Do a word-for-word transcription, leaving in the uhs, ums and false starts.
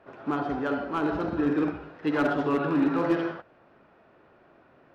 maa ngi sant yàlla maa ngi sant leen gërëm te ñaan suñu borom defal ñu tawfiq